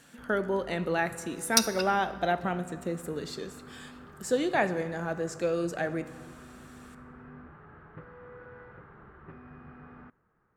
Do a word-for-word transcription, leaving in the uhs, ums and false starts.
herbal, and black tea. Sounds like a lot, but I promise it tastes delicious. So you guys already know how this goes. I read